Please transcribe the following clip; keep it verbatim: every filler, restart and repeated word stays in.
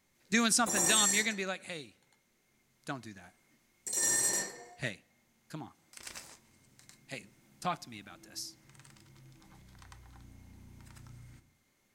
doing something dumb, you're going to be like, hey, don't do that. Hey, come on. Hey, talk to me about this.